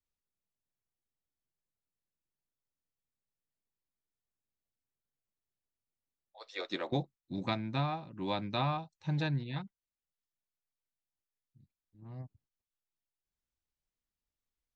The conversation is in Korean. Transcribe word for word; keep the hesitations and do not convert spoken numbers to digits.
어디 어디라고? 우간다, 루안다, 탄자니아? 음,